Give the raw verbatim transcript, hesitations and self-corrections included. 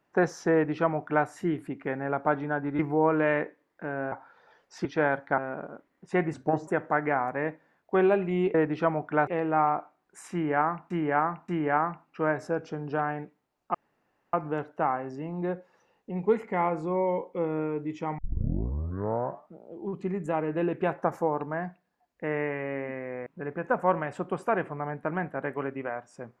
stesse, diciamo, classifiche nella pagina di chi vuole, eh, si cerca, eh, si è disposti a pagare, quella lì è, diciamo, cla- è la S I A, S I A, S I A, cioè Search Engine Advertising. In quel caso, eh, diciamo, utilizzare delle piattaforme, eh, delle piattaforme e sottostare fondamentalmente a regole diverse.